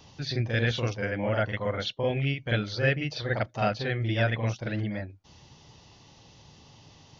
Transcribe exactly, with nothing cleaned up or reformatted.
els interessos de demora que correspongui pels dèbits recaptats en via de constrenyiment.